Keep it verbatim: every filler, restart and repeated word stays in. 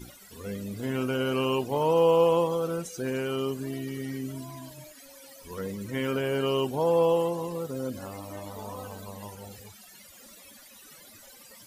Bring me little water, Sylvie. Bring me little water now.